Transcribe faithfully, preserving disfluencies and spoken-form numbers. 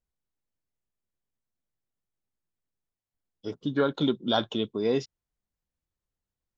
Es que yo al que le, al que le podía decir